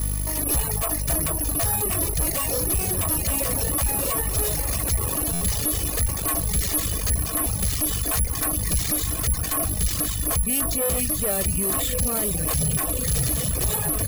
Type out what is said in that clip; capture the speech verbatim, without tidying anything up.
D J Dariusz Fire.